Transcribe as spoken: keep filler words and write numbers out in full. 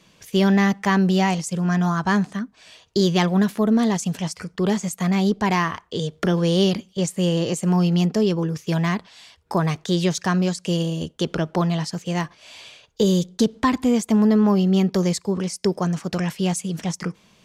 Evoluciona, cambia, el ser humano avanza y de alguna forma las infraestructuras están ahí para eh, proveer ese, ese movimiento y evolucionar con aquellos cambios que, que propone la sociedad. Eh, ¿Qué parte de este mundo en movimiento descubres tú cuando fotografías infraestructuras?